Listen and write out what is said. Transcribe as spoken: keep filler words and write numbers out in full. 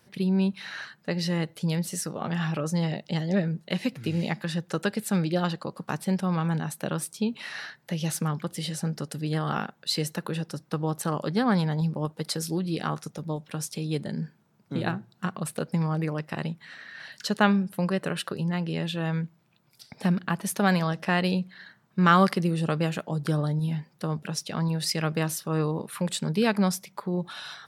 príjmy, takže tí Nemci sú veľmi hrozne, ja neviem, efektívni. Akože toto, keď som videla, že koľko pacientov máme na starosti, tak ja som mal pocit, že som toto videla šiestaku, že to, to bolo celé oddelenie, na nich bolo päť šesť ľudí, ale toto bol proste jeden. Mm. Ja a ostatní mladí lekári. Čo tam funguje trošku inak je, že tam atestovaní lekári málo kedy už robia že oddelenie. To proste oni už si robia svoju funkčnú diagnostiku,